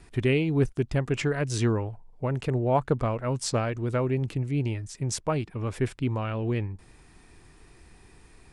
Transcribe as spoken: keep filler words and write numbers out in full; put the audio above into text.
Today, with the temperature at zero, one can walk about outside without inconvenience in spite of a fifty mile wind.